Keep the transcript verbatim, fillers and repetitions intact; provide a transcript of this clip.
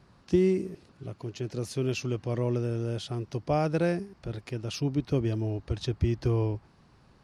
La concentrazione sulle parole del Santo Padre, perché da subito abbiamo percepito